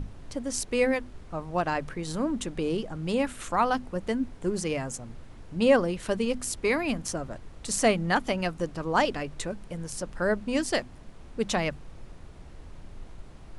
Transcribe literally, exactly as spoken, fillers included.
to the spirit of what I presume to be a mere frolic with enthusiasm, merely for the experience of it, to say nothing of the delight I took in the superb music, which I